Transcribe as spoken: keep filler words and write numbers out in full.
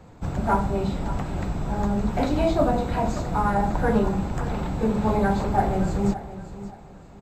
Approximation. Um, educational budget cuts are hurting good performing arts departments.